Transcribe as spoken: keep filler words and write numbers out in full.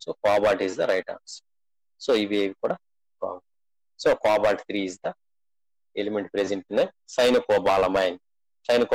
So cobalt is the right answer. So ivi kuda wrong. So cobalt three is the element present in the cyanocobalamin.